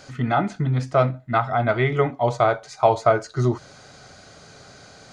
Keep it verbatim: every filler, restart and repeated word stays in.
Finanzministern nach einer Regelung außerhalb des Haushalts gesucht.